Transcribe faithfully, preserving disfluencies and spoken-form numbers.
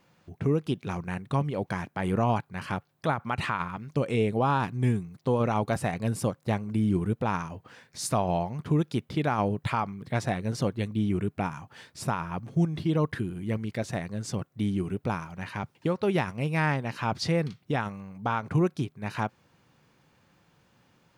ธุรกิจเหล่านั้นก็มีโอกาสไปรอดนะครับกลับมาถามตัวเองว่าหนึ่งตัวเรากระแสเงินสดยังดีอยู่หรือเปล่าสองธุรกิจที่เราทำกระแสเงินสดยังดีอยู่หรือเปล่าสามหุ้นที่เราถือยังมีกระแสเงินสดดีอยู่หรือเปล่านะครับยกตัวอย่างง่ายๆนะครับเช่นอย่างบางธุรกิจนะครับ